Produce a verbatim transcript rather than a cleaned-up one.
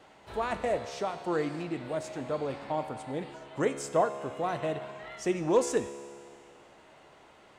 Flathead shot for a needed Western double A conference win. Great start for Flathead. Sadie Wilson